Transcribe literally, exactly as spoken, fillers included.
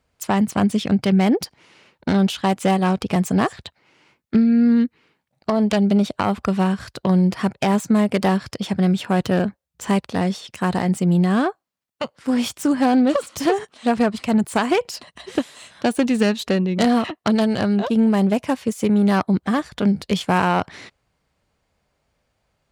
zweiundzwanzig und dement und schreit sehr laut die ganze Nacht. Und dann bin ich aufgewacht und habe erstmal gedacht, ich habe nämlich heute zeitgleich gerade ein Seminar, wo ich zuhören müsste. Dafür habe ich keine Zeit. Das sind die Selbstständigen. Ja, und dann ähm, ging mein Wecker fürs Seminar um acht und ich war